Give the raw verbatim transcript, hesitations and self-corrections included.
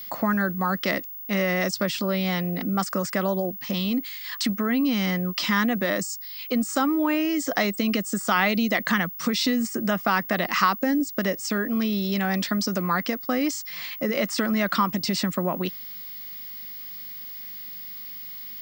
cornered market, especially in musculoskeletal pain, to bring in cannabis. In some ways, I think it's society that kind of pushes the fact that it happens, but it's certainly, you know, in terms of the marketplace, it's certainly a competition for what we